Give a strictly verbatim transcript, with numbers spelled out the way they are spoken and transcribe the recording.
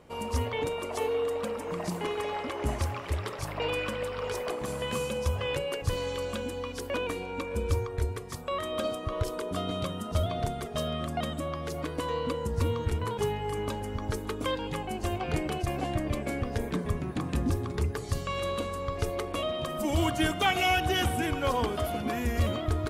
Fuji Koloji Sinotuni